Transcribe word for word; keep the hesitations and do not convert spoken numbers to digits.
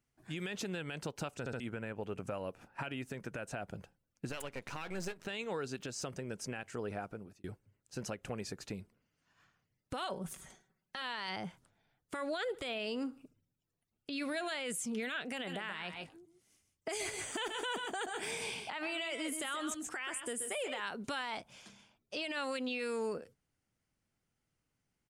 You mentioned the mental toughness that you've been able to develop. How do you think that that's happened? Is that like a cognizant thing, or is it just something that's naturally happened with you since like twenty sixteen? Both. Uh, for one thing, you realize you're not going to die. die. I mean, I mean, it, it sounds, sounds crass, crass to, to say, say that, but, you know, when you